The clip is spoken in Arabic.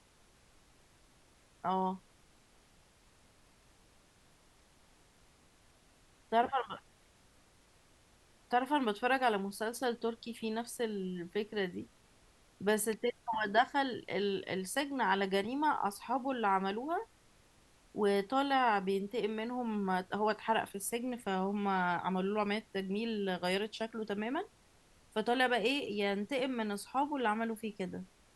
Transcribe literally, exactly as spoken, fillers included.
اه. تعرف انا تعرف انا بتفرج على مسلسل تركي فيه نفس الفكرة دي، بس التاني هو دخل ال- السجن على جريمة أصحابه اللي عملوها، وطالع بينتقم منهم. هو اتحرق في السجن، فهم عملوا له عملية تجميل غيرت شكله تماما، فطالع بقى ايه ينتقم من أصحابه اللي عملوا فيه كده.